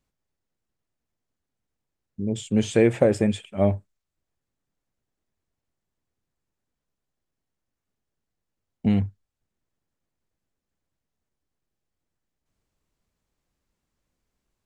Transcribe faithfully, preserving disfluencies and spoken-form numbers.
مش مش شايفها اسينشال، اه. امم.